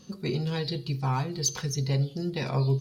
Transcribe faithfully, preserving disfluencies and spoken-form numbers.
beinhaltet die Wahl des Präsidenten der Europäischen